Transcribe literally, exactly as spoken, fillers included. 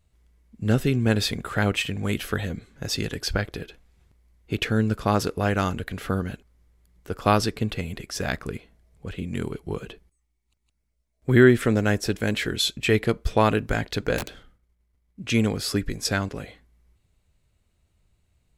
Nothing menacing crouched in wait for him, as he had expected. He turned the closet light on to confirm it. The closet contained exactly what he knew it would. Weary from the night's adventures, Jacob plodded back to bed. Gina was sleeping soundly.